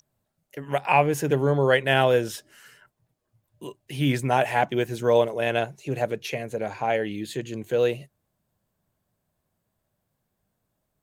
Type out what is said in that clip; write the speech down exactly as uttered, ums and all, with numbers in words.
obviously the rumor right now is he's not happy with his role in Atlanta. He would have a chance at a higher usage in Philly.